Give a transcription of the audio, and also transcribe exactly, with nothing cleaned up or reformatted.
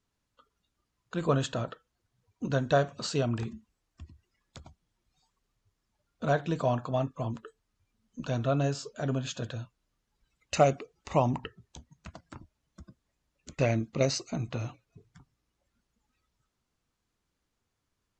Click on Start, then type C M D. Right click on Command Prompt, then run as administrator. Type prompt, then press enter.